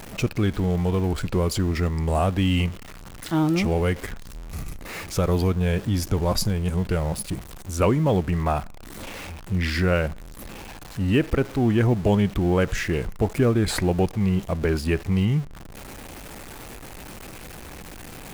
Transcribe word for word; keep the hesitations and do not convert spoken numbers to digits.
črtli tú modelovú situáciu, že mladý Áno. človek sa rozhodne ísť do vlastnej nehnuteľnosti. Zaujímalo by ma, že je pre tú jeho bonitu lepšie, pokiaľ je slobodný a bezdetný,